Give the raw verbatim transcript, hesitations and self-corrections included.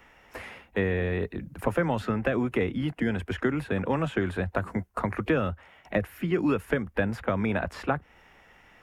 Øh, for fem år siden, der udgav I, Dyrenes Beskyttelse, en undersøgelse, der konkluderede, at fire ud af fem danskere mener, at slagt